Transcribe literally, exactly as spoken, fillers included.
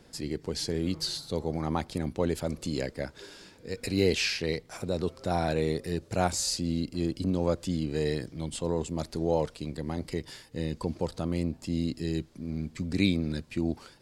che può essere visto come una macchina un po' elefantiaca, eh, riesce ad adottare eh, prassi eh, innovative, non solo lo smart working, ma anche eh, comportamenti eh, più green, più